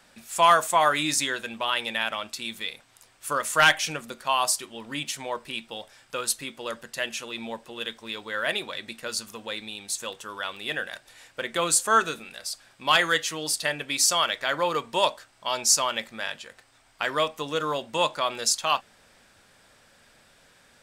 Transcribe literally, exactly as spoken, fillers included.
Far, far easier than buying an ad on T V. For a fraction of the cost, it will reach more people. Those people are potentially more politically aware anyway because of the way memes filter around the internet. But it goes further than this. My rituals tend to be Sonic. I wrote a book on Sonic magic. I wrote the literal book on this topic.